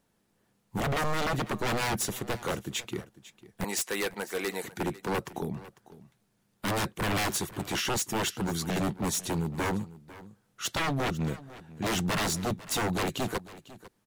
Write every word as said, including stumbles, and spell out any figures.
Влюбленные люди поклоняются фотокарточке. Они стоят на коленях перед платком. Они отправляются в путешествие, чтобы взглянуть на стену дома. Что угодно, лишь бы раздуть те угольки,